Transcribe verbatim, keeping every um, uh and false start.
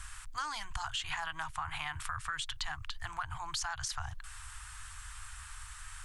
Lillian thought she had enough on hand for a first attempt and went home satisfied.